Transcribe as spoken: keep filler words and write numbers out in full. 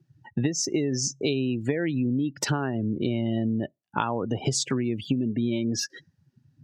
This is a very unique time in our the history of human beings.